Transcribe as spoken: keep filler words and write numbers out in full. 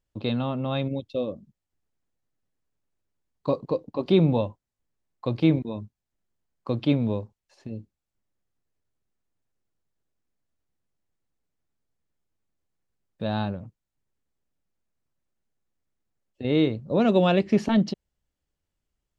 Que no, no hay mucho. Co- co- Coquimbo, Coquimbo, Coquimbo, sí. Claro. Sí. O bueno, como Alexis Sánchez.